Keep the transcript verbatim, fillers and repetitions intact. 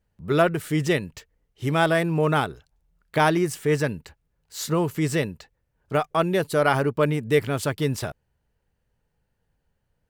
Blood pheasant, Himalayan मोनाल, कालिज pheasant, snow pheasant र अन्य चराहरू पनि देख्न सकिन्छ।